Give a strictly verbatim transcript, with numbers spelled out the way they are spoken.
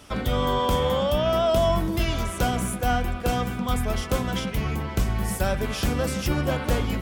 В нем из остатков масла, что нашли, совершилось чудо для его.